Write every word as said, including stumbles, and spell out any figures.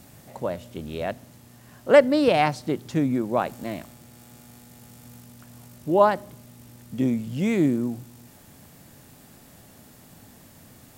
question yet. Let me ask it to you right now. What do you